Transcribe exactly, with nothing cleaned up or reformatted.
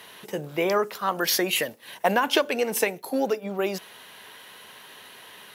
to their conversation and not jumping in and saying, cool that you raised